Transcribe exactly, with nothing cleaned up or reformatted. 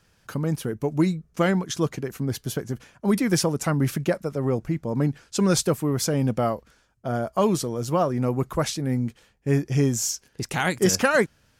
come into it. But we very much look at it from this perspective. And we do this all the time. We forget that they're real people. I mean, some of the stuff we were saying about uh, Ozil as well, you know, we're questioning his... His, his character. His character.